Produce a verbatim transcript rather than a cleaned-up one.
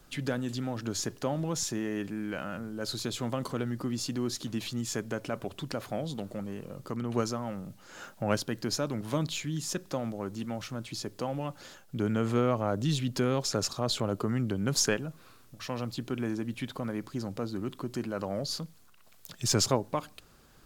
Du dernier dimanche de septembre, c'est l'association Vaincre la mucoviscidose qui définit cette date-là pour toute la France. Donc on est comme nos voisins, on, on respecte ça. Donc vingt-huit septembre, dimanche vingt-huit septembre, de neuf heures à dix-huit heures, ça sera sur la commune de Neufcelles. On change un petit peu de les habitudes qu'on avait prises, on passe de l'autre côté de la Drance. Et ça sera au parc